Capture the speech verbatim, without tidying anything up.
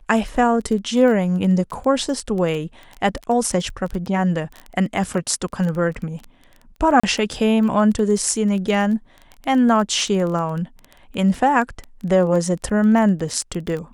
I felt jeering in the coarsest way at all such propaganda and efforts to convert me. Parasha came onto the scene again, and not she alone. In fact, there was a tremendous to-do.